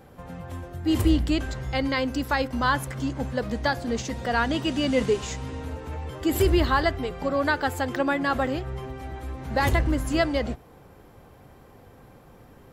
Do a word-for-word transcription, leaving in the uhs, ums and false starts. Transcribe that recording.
PPE kit N ninety five mask की उपलब्धता सुनिश्चित कराने के दिए निर्देश। किसी भी हालत में कोरोना का संक्रमण न बढ़े। बैठक में सीएम ने अधिक